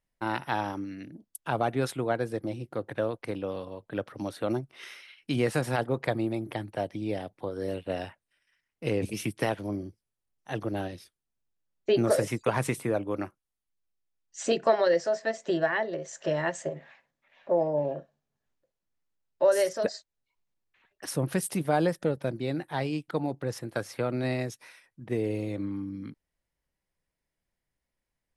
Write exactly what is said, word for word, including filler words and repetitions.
a, a, mm, a varios lugares de México, creo que lo, que lo promocionan. Y eso es algo que a mí me encantaría poder eh, eh, visitar un, alguna vez. Sí, No co- sé si tú has asistido a alguno. sí, como de esos festivales que hacen, o, o de S- esos, Son festivales, pero también hay como presentaciones de, mm,